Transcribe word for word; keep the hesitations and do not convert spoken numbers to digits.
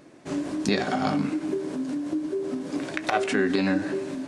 Yeah, um, after dinner.